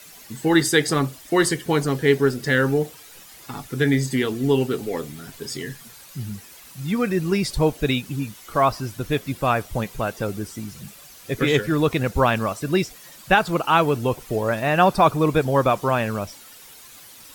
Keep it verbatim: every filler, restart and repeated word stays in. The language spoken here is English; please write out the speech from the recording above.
forty-six on forty-six points on paper isn't terrible, uh, but there needs to be a little bit more than that this year. Mm-hmm. You would at least hope that he, he crosses the fifty-five point plateau this season. If, you, sure. if you're looking at Bryan Rust, at least that's what I would look for. And I'll talk a little bit more about Bryan Rust